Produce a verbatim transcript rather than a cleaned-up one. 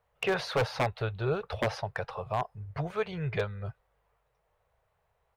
soixante-deux trois cent quatre-vingts Bouvelinghem